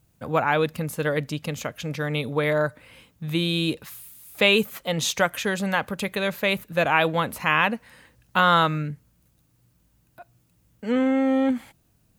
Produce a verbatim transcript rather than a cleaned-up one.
what I would consider a deconstruction journey where the faith and structures in that particular faith that I once had, um, mm,